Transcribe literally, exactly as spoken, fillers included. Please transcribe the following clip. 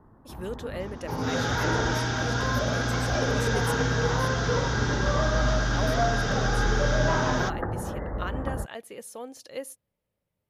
Ich virtuell mit der Aufnahmesituation war ein bisschen anders, als sie es sonst ist.